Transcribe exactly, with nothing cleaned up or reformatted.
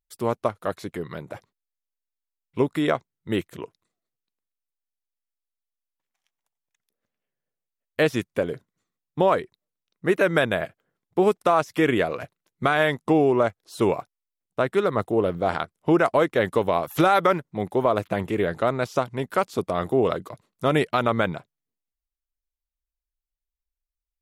kaksituhattakaksikymmentä. Lukija Miklu. Esittely. Moi! Miten menee? Puhut taas kirjalle. Mä en kuule sua. Tai kyllä mä kuulen vähän. Huuda oikein kovaa Flaben mun kuvalle tämän kirjan kannessa, niin katsotaan kuulenko. Noniin, anna mennä.